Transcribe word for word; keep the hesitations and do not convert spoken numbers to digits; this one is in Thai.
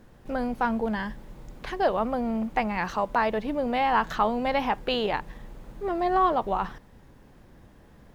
มึงฟังกูนะถ้าเกิดว่ามึงแต่งงานกับเขาไปโดยที่มึงไม่ได้รักเขามึงไม่ได้แฮปปี้อ่ะมันไม่รอดหรอกวะ